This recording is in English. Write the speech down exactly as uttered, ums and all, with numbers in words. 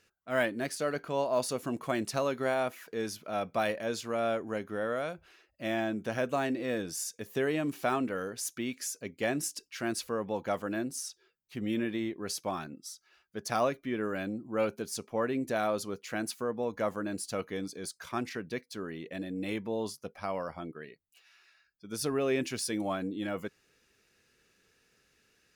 All right, next article, also from Cointelegraph, is uh, by Ezra Reguera, and the headline is, Ethereum founder speaks against transferable governance, community responds. Vitalik Buterin wrote that supporting DAOs with transferable governance tokens is contradictory and enables the power hungry. So this is a really interesting one. You know,